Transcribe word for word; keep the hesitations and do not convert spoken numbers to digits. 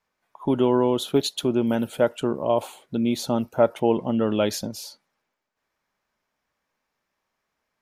Kuduro switched to the manufacture of the Nissan Patrol under license.